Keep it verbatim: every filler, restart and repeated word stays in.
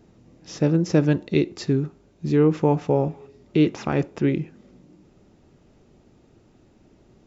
seven seven eight two Zero four four eight five three